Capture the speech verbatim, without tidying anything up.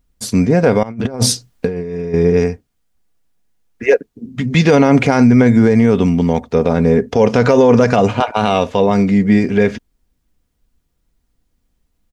diye de ben biraz eee, bir, bir dönem kendime güveniyordum bu noktada. Hani portakal orada kal falan gibi bir